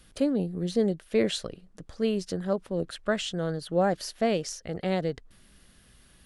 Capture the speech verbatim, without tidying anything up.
Toomey resented fiercely the pleased and hopeful expression on his wife's face and added,